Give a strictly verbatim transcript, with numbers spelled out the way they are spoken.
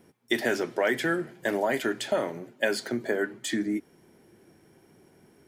It has a brighter and lighter tone as compared to the